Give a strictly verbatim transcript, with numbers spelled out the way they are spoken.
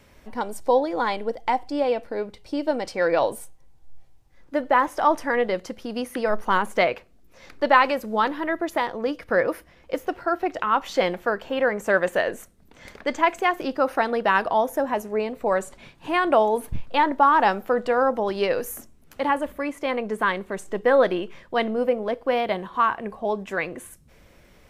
comes fully lined with F D A-approved P E V A materials, the best alternative to P V C or plastic. The bag is one hundred percent leak-proof. It's the perfect option for catering services. The Texas eco-friendly bag also has reinforced handles and bottom for durable use. It has a freestanding design for stability when moving liquid and hot and cold drinks.